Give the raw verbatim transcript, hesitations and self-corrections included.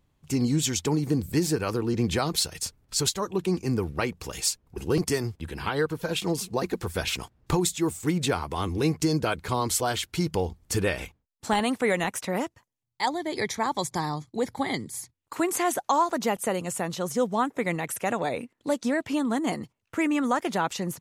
LinkedIn users don't even visit other leading job sites. So start looking in the right place. With LinkedIn, you can hire professionals like a professional. Post your free job on linkedin.com slash people today. Planning for your next trip? Elevate your travel style with Quince. Quince has all the jet-setting essentials you'll want for your next getaway, like European linen, premium luggage options,